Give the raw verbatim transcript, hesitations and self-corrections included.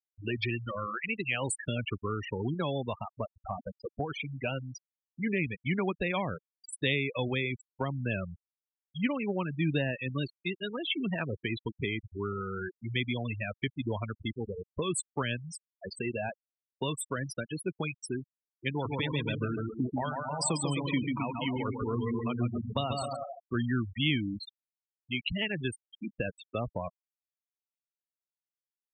religion, or anything else controversial. We know all the hot button topics, abortion, guns, you name it. You know what they are. Stay away from them. You don't even want to do that unless unless you have a Facebook page where you maybe only have fifty to one hundred people that are close friends. I say that. Close friends, not just acquaintances, and or family members who are also going to out you or throw you under the bus for your views. You kind of just keep that stuff off.